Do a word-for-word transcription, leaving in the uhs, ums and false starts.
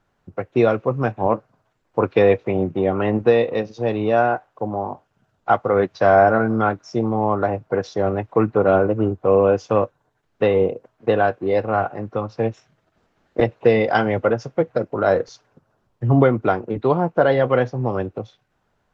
un festival, pues mejor, porque definitivamente eso sería como aprovechar al máximo las expresiones culturales y todo eso de, de la tierra. Entonces, este, a mí me parece espectacular eso. Es un buen plan. Y tú vas a estar allá por esos momentos.